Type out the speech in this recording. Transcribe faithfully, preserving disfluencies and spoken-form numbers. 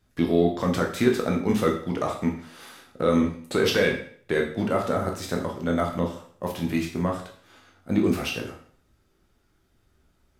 Büro kontaktiert, ein Unfallgutachten ähm, zu erstellen. Der Gutachter hat sich dann auch in der Nacht noch auf den Weg gemacht an die Unfallstelle.